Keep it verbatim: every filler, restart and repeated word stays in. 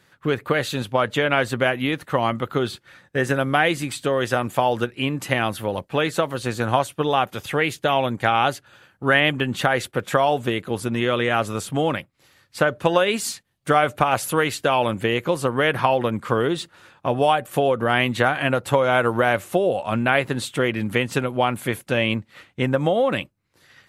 with questions by journos about youth crime because there's an amazing stories unfolded in Townsville. A police officer is in hospital after three stolen cars rammed and chased patrol vehicles in the early hours of this morning. So police drove past three stolen vehicles, a red Holden Cruise, a white Ford Ranger and a Toyota RAV four on Nathan Street in Vincent at one fifteen in the morning.